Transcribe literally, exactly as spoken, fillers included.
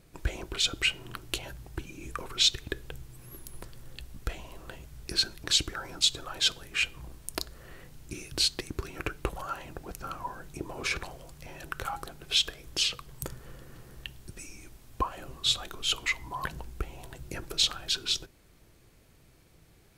Pain perception can't be overstated. Pain isn't experienced in isolation. It's deeply intertwined with our emotional and cognitive states. The biopsychosocial model of pain emphasizes that